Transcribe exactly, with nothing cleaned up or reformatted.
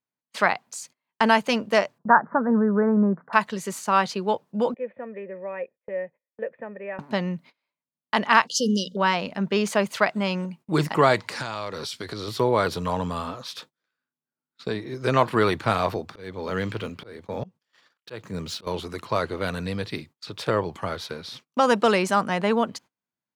threats. And I think that that's something we really need to tackle as a society. What what gives somebody the right to look somebody up and and act in that way and be so threatening? With great cowardice, because it's always anonymised. So they're not really powerful people, they're impotent people, protecting themselves with the cloak of anonymity. It's a terrible process. Well, they're bullies, aren't they? They want